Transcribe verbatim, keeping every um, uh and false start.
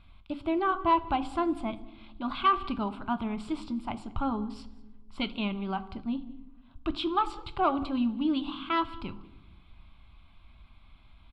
If they're not back by sunset, you'll have to go for other assistance, I suppose," said Anne reluctantly. "But you mustn't go until you really have to."